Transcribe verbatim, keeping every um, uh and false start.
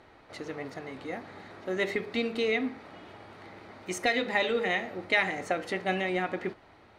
अच्छे से मेंशन नहीं किया। तो ये फिफ्टीन के इसका जो वैल्यू है वो क्या है, सब्सट्रैक्ट करने यहाँ पे